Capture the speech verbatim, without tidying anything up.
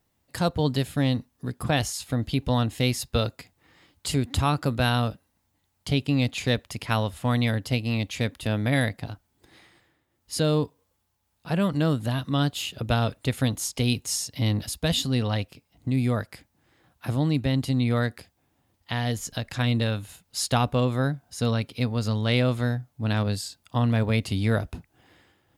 a couple different requests from people on Facebook to talk about taking a trip to California or taking a trip to America. So I don't know that much about different states, and especially like New York. I've only been to New York as a kind of stopover. So like it was a layover when I was on my way to Europe.